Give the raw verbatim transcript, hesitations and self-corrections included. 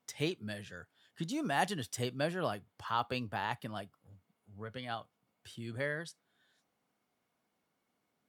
tape measure. Could you imagine a tape measure like popping back and like ripping out pube hairs?